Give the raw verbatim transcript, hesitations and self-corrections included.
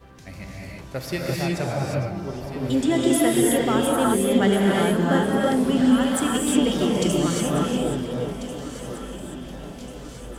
तफसील के साथ सब इंडिया की सरहद के पास से मिलने वाले मुरादों पर खुदा हुए हाथ से लिखी लकीर जिस्म है।